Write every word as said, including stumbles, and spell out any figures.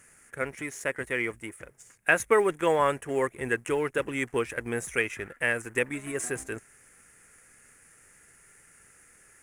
country's Secretary of Defense. Esper would go on to work in the George W. Bush administration as the Deputy Assistant